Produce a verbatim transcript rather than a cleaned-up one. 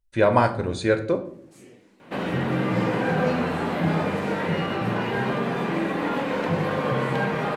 Fui a macro, ¿cierto?